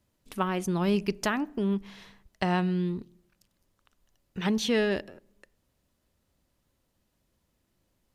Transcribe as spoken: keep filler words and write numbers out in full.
Weisen, neue Gedanken. Ähm, manche